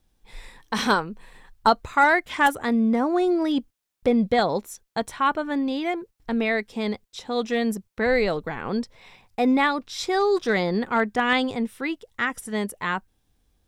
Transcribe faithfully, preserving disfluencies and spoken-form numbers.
Um, a park has unknowingly been built atop of a Native American children's burial ground, and now children are dying in freak accidents at